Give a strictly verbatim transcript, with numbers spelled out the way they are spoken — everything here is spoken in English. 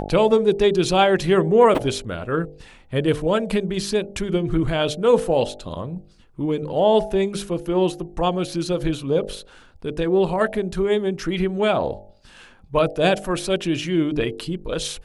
Tell them that they desire to hear more of this matter, and if one can be sent to them who has no false tongue, who in all things fulfills the promises of his lips, that they will hearken to him and treat him well. But that for such as you they keep us